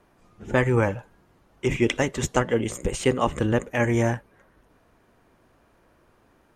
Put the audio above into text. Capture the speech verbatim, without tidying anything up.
Very well. If you'd like to start your inspection of the lab area...